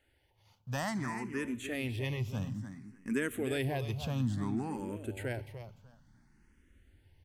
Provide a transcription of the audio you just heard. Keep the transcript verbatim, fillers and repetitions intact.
Daniel didn't change anything, and therefore they had to change the law to trap